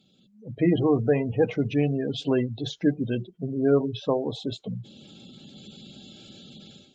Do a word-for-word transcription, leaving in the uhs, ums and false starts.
appear to have been heterogeneously distributed in the early solar system.